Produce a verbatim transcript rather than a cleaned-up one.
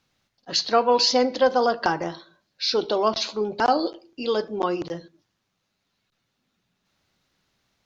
Es troba al centre de la cara, sota l'os frontal i l'etmoide.